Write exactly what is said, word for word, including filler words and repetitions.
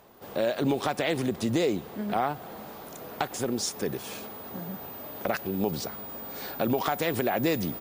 المنقطعين في الابتدائي أه أكثر من ستة آلاف، رقم مفزع. المنقطعين في الإعدادي